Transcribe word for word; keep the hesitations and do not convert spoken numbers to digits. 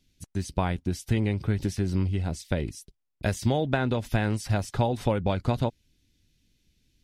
despite the stinging criticism he has faced. A small band of fans has called for a boycott of